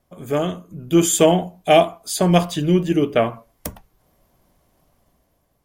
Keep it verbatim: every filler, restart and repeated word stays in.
vingt deux cents à San Martino di Lota